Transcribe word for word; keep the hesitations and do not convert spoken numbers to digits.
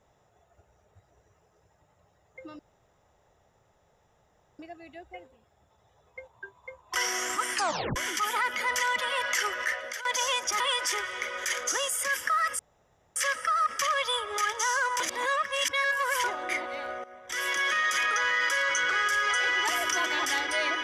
Mummy का video कर दी।